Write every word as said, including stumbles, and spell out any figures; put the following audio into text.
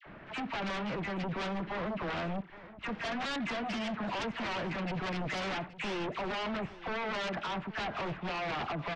Incoming is going to be going to Portland Gorham. Defender Jen Bean from Oswald is going to be going J F G, along with forward Africa Oswala of